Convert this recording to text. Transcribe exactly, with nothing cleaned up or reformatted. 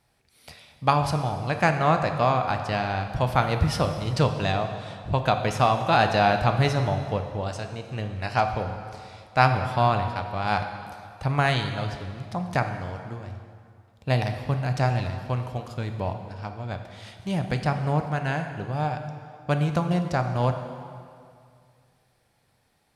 เบาสมองแล้วกันเนาะแต่ก็อาจจะพอฟังเอพิโซดนี้จบแล้วพอกลับไปซ้อมก็อาจจะทำให้สมองปวดหัวสักนิดนึงนะครับผมตามหัวข้อเลยครับว่าทำไมเราถึงต้องจำโน้ตด้วยหลายๆคนอาจารย์หลายๆคนคงเคยบอกนะครับว่าแบบเนี่ยไปจำโน้ตมานะหรือว่าวันนี้ต้องเล่นจำโน้ต